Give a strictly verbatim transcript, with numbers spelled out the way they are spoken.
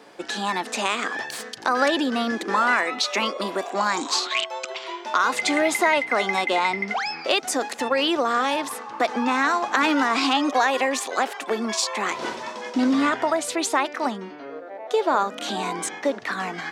a can of tap. A lady named Marge drank me with lunch. Off to recycling again. It took three lives, but now I'm a hang glider's left wing strut. Minneapolis Recycling. Give all cans good karma.